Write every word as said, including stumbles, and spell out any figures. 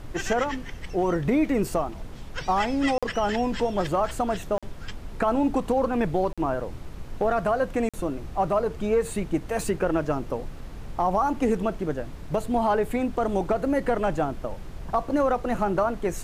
शर्म और ढीठ इंसान आइन और कानून को मजाक समझता हूँ, कानून को तोड़ने में बहुत माहिर हूँ और अदालत की नहीं सुननी, अदालत की ऐसी की तैसी करना जानता हूँ। आवाम की खिदमत की बजाय बस मुखालिफिन पर मुकदमे करना जानता हूँ। अपने और अपने ख़ानदान के